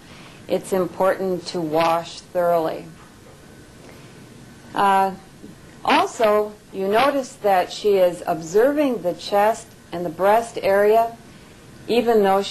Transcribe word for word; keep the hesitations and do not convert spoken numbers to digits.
it's important to wash thoroughly. Uh, also, you notice that she is observing the chest and the breast area, even though